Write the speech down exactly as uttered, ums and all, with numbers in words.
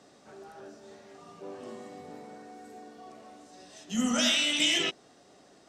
You rain in